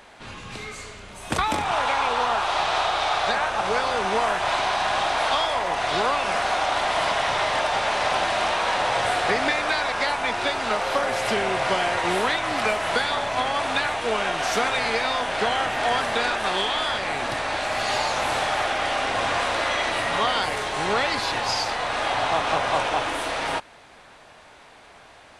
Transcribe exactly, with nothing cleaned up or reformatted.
Oh, that'll work. That will work. Oh, brother. He may not have got anything in the first two, but ring the bell on that one. Sonny L. Garf on down the line. My gracious.